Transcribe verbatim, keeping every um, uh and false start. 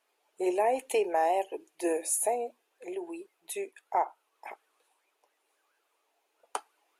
Il a été maire de Saint-Louis-du-Ha-Ha.